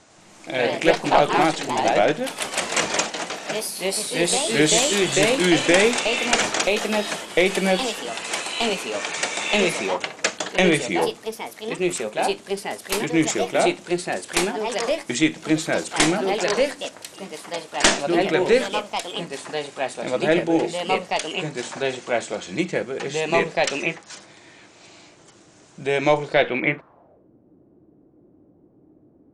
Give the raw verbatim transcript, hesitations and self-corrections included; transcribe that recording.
Uh, de klep komt automatisch onder naar buiten. Dus, dus, dus, dus U S B, U S B, Ethernet, Ethernet en wifi op. En wifi op. En wifi op. Dus nu is het klaar. Dus nu is het klaar. U ziet de printsnelheid prima. U ziet de printsnelheid prima. Doe de klep dicht. Doe de klep dicht. En wat een heleboel printers van deze prijsklasse niet hebben, is de mogelijkheid om in de mogelijkheid om in